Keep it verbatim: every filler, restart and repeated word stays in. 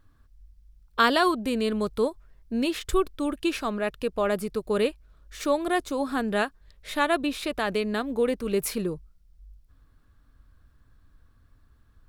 আলাউদ্দিনের মতো নিষ্ঠুর তুর্কি সম্রাটকে পরাজিত করে সোঙরা চৌহানরা সারা বিশ্বে তাদের নাম গড়ে তুলেছিল।